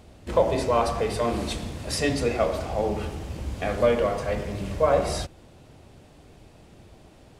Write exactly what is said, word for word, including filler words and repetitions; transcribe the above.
Pop this last piece on, which essentially helps to hold our low dye taping in place.